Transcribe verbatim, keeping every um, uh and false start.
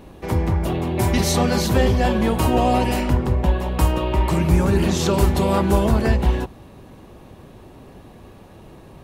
Il sole sveglia il mio cuore col mio irrisolto amore.